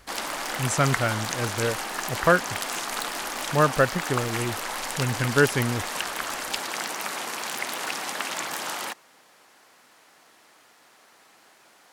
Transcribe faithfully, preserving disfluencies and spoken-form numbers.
and sometimes as their apartments, more particularly when conversing with